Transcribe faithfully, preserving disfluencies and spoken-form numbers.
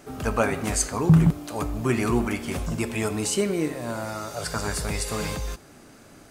добавить несколько рубрик. Вот были рубрики, где приемные семьи э, рассказывали свои истории.